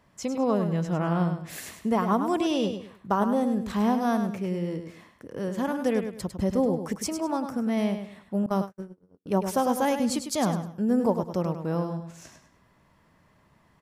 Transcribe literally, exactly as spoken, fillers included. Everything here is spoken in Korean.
친구거든요, 저랑. 근데 아무리 많은 다양한 그, 그 사람들을 접해도 그 친구만큼의 뭔가 그 역사가 쌓이긴 쉽지 않는 것 같더라고요.